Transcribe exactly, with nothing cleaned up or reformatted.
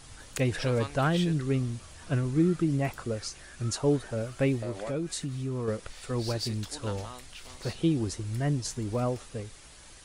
gave her a diamond ring and a ruby necklace and told her they would go to Europe for a wedding tour, for he was immensely wealthy.